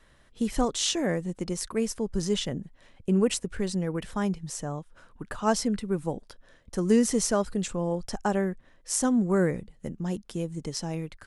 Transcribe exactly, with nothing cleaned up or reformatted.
He felt sure that the disgraceful position in which the prisoner would find himself would cause him to revolt, to lose his self-control, to utter some word that might give the desired